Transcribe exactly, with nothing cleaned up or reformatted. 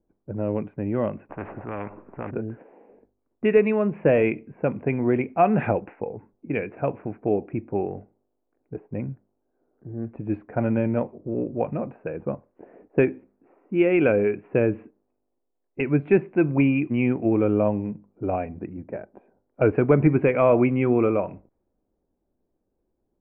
and I want to know your answer to this as well, Sandra. Mm. Did anyone say something really unhelpful? You know, it's helpful for people listening mm-hmm. to just kind of know not what not to say as well. So Cielo says, it was just the "we knew all along" line that you get. Oh, so when people say, "Oh, we knew all along,"